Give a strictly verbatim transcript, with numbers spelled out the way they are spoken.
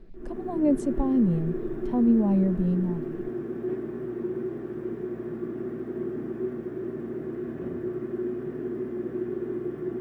Come along and sit by me and tell me why you're being naughty.